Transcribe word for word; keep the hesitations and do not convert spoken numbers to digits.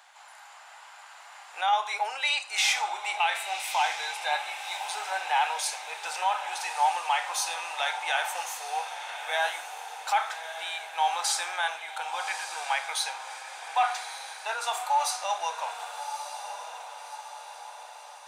Now the only issue with the iPhone five is that it uses a nano SIM. It does not use the normal micro SIM like the iPhone four, where you cut the normal SIM and you convert it into a micro SIM. But there is of course a workaround.